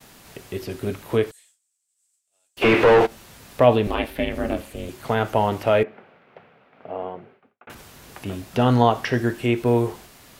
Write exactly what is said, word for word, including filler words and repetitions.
It's a good quick capo. Probably my favorite of the clamp-on type. Um, the Dunlop trigger capo